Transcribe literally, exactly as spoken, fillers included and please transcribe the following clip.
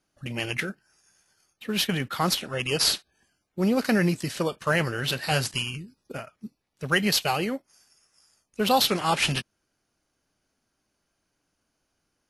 Property Manager. So we're just going to do constant radius. When you look underneath the fillet parameters, it has the, uh, the radius value. There's also an option to